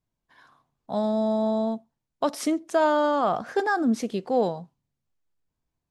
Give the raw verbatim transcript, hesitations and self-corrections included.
어, 어, 진짜 흔한 음식이고,